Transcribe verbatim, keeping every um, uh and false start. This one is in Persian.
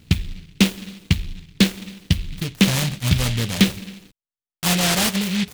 که چند آن را ببرد. علیرغم این